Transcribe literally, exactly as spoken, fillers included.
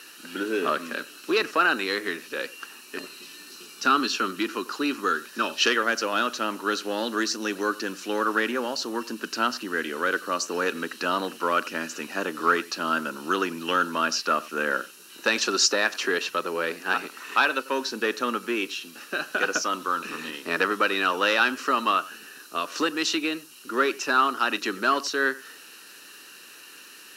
Okay. We had fun on the air here today. Tom is from beautiful Cleveburg. No. Shaker Heights, Ohio. Tom Griswold recently worked in Florida radio, also worked in Petoskey Radio, right across the way at McDonald Broadcasting. Had a great time and really learned my stuff there. Thanks for the staff, Trish, by the way. Hi, Hi to the folks in Daytona Beach. Get a sunburn for me. And everybody in L A. I'm from uh, uh, Flint, Michigan. Great town. Hi to Jim Meltzer.